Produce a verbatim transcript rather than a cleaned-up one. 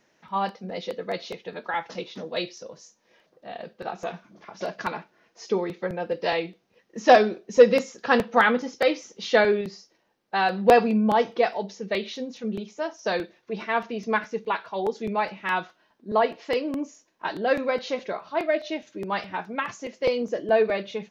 hard to measure the redshift of a gravitational wave source, uh, but that's a perhaps a kind of story for another day. So, so this kind of parameter space shows um, where we might get observations from LISA. So we have these massive black holes. We might have light things at low redshift or at high redshift. We might have massive things at low redshift